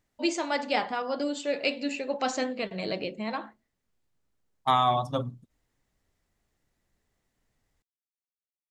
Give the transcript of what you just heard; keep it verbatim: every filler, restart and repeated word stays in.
भी समझ गया था, वो दूसरे एक दूसरे को पसंद करने लगे थे, है ना। हाँ मतलब